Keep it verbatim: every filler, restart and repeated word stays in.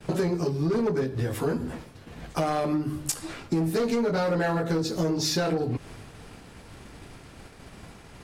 something a little bit different. Um, in thinking about America's unsettled